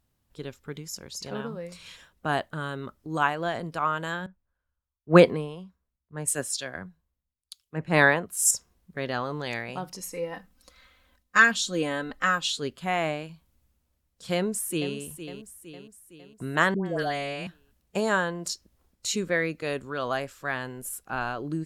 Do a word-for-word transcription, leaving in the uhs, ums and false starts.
executive producers, you totally. know. But um, Lila and Donna, Whitney, my sister, my parents, Braydell and Larry. Love to see it. Ashley M, Ashley K, Kim C, Kim C, Mandalay, and two very good real life friends, uh, Lou